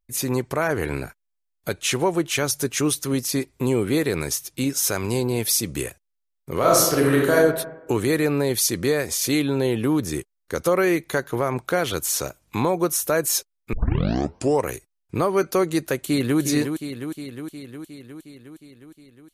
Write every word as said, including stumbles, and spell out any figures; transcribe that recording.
неправильно, отчего вы часто чувствуете неуверенность и сомнение в себе. Вас привлекают уверенные в себе сильные люди, которые, как вам кажется, могут стать опорой. Но в итоге такие люди